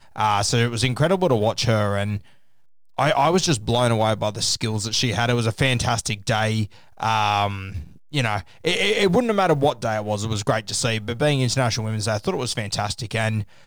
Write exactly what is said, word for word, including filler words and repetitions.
Uh, so it was incredible to watch her, and I, I was just blown away by the skills that she had. It was a fantastic day. Um, you know, it, it wouldn't have mattered what day it was. It was great to see. But being International Women's Day, I thought it was fantastic. And